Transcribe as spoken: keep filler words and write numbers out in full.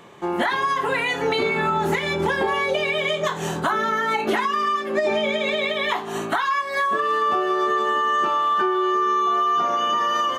That with music playing I can be alone.